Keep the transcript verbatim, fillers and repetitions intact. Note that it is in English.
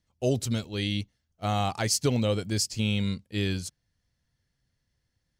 ultimately, uh, I still know that this team is